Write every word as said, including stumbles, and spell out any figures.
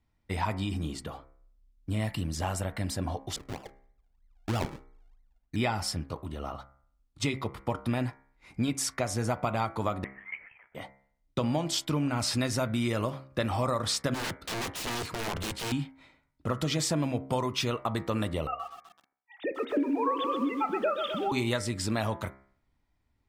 hadí hnízdo. Nějakým zázrakem jsem ho uspěl. No, já jsem to udělal. Jacob Portman, nicka ze Zapadákova, kde je. To monstrum nás nezabíjelo, ten horor z temných dětí, protože jsem mu poručil, aby to nedělal. Je jazyk z mého krku.